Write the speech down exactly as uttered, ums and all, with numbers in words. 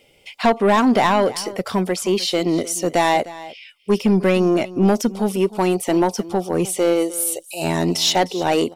help round out the conversation so that we can bring multiple viewpoints and multiple voices and shed light